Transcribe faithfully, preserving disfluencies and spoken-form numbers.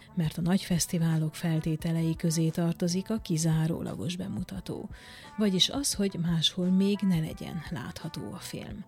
mert a nagy fesztiválok feltételei közé tartozik a kizárólagos bemutató, vagyis az, hogy máshol még ne legyen látható a film.